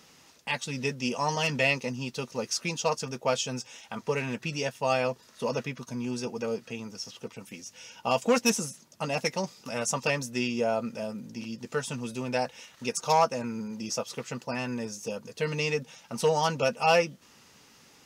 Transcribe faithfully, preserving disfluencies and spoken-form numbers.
actually did the online bank, and he took like screenshots of the questions and put it in a P D F file so other people can use it without paying the subscription fees. Uh, of course, this is unethical. Uh, sometimes the, um, um, the the person who's doing that gets caught and the subscription plan is uh, terminated and so on. But I